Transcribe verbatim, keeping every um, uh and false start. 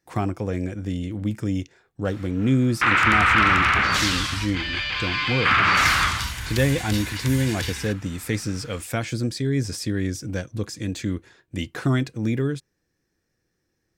chronicling the weekly right-wing news internationally in June. Don't worry. Today, I'm continuing, like I said, the Faces of Fascism series, a series that looks into the current leaders